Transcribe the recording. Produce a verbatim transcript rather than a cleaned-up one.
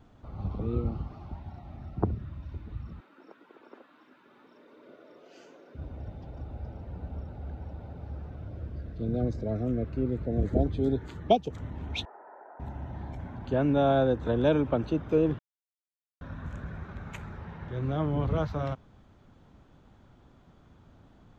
Arriba. Aquí andamos trabajando aquí como el Pancho. Mire. ¡Pancho! Aquí anda de trailero el Panchito. Mire. Aquí andamos, raza.